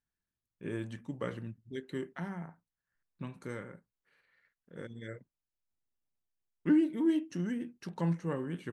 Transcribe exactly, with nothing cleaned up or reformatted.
Et du coup, bah, je me disais que, ah, donc, euh, euh, oui, oui, tout, oui, tout comme toi, oui, je